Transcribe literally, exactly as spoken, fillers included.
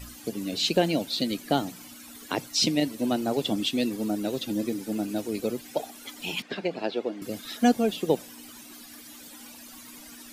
거든요. 시간이 없으니까 아침에 누구 만나고 점심에 누구 만나고 저녁에 누구 만나고 이거를 뻑뻑하게 다 적었는데 하나도 할 수가 없어요.